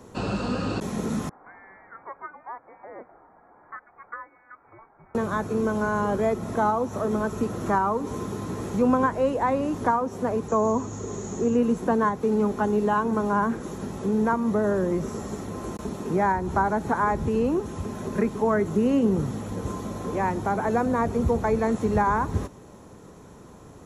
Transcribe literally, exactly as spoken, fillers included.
ng ating mga red cows or mga sick cows. Yung mga A I cows na ito, ililista natin yung kanilang mga numbers. Yan, para sa ating recording. Yan, para alam natin kung kailan sila